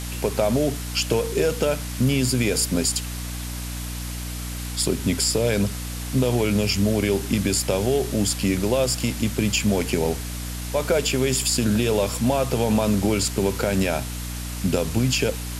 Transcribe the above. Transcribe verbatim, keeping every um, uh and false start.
потому что это неизвестность. Сотник Сайн довольно жмурил и без того узкие глазки и причмокивал, покачиваясь в седле лохматого монгольского коня. Добыча